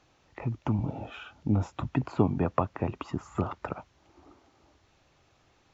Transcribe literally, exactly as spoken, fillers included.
Как думаешь, наступит зомби-апокалипсис завтра?